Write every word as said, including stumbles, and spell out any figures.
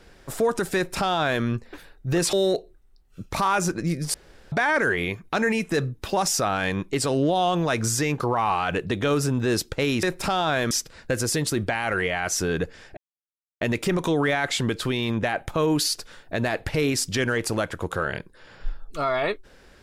fourth or fifth time this whole positive battery underneath the plus sign is a long like zinc rod that goes into this paste fifth time that's essentially battery acid, and the chemical reaction between that post and that paste generates electrical current. All right.